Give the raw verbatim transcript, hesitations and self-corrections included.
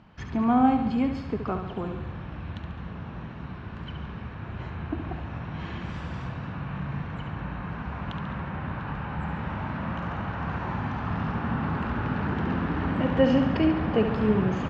Ты молодец ты какой. Это же ты такие уши.